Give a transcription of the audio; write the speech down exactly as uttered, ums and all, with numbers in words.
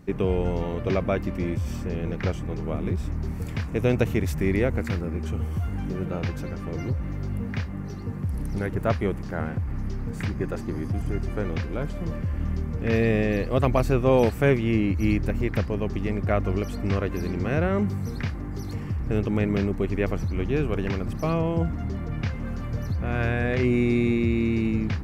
Το, το λαμπάκι της ε, νεκράς όταν το βάλεις. Εδώ είναι τα χειριστήρια, κάτσε να τα δείξω, δεν τα δείξα καθόλου. Είναι αρκετά ποιοτικά στην κατασκευή τους, έτσι φαίνονται τουλάχιστον. Ε, όταν πας εδώ φεύγει η ταχύτητα από εδώ, πηγαίνει κάτω, βλέπεις την ώρα και την ημέρα. Εδώ είναι το main menu που έχει διάφορες επιλογές, βαριέμαι να τις πάω. Ε, η